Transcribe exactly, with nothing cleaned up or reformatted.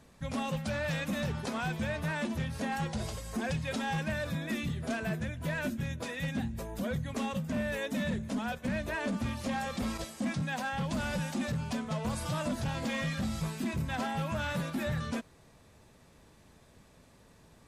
قمر بينك وما بينت الشاب الجمال اللي بلد الكبديلة والقمر بينك وما بينت الشاب كنها ورد لما وسط الخميل كنها ورد